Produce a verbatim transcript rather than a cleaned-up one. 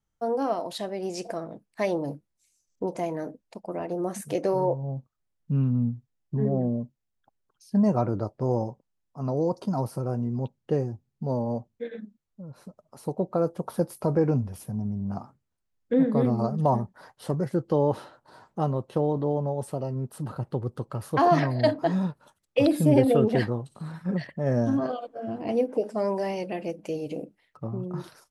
がおしゃべり時間、タイムみたいなところありますけど、おうん。うん、もう、セネガルだと、あの、大きなお皿に盛って、もう、そ、そこから直接食べるんですよね、みんな。うん、うん、うだから、ん。まあ、喋ると、あの、共同のお皿に唾が飛ぶとか、そういうのも あ、あ衛生るんでしょう面がけど、ええ、ああ、よく考えられている。うん。